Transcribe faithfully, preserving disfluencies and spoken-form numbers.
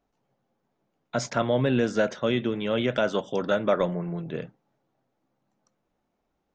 از تمام لذتهای دنیا یه غذا خوردن برامون مونده.